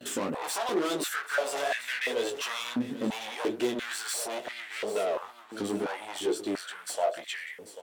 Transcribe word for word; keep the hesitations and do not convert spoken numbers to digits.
funny. If someone runs for president and their name is Jane, and he again uses Sleepy, no. Because we'll be like, he's just, he's doing sloppy Jane.